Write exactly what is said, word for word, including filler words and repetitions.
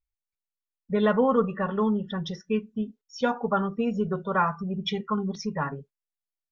Del lavoro di Carloni Franceschetti si occupano tesi e dottorati di ricerca universitari.